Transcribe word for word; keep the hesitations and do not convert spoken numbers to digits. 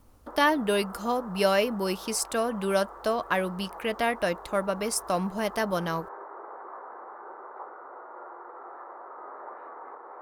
টা দৈৰ্ঘ্য, ব্যয়, বৈশিষ্ট্য, দূৰত্ব আৰু বিক্ৰেতাৰ তথ্যৰ বাবে স্তম্ভ এটা বনাওক।